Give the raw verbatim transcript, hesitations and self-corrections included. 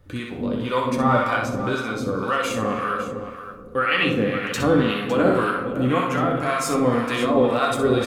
people. Like, you don't drive past a business or a restaurant or, or anything, an attorney, whatever. You don't drive past somewhere and think, oh, well, that's really